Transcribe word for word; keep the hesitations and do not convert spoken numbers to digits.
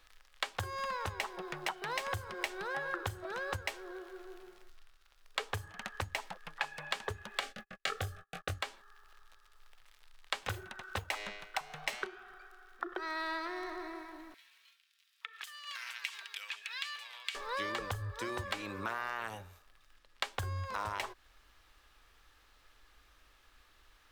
Mine. I